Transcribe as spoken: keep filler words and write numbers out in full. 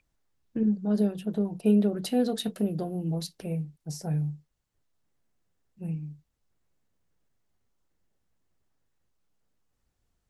음, 맞아요. 저도 개인적으로 최윤석 셰프님 너무 멋있게 봤어요. 네.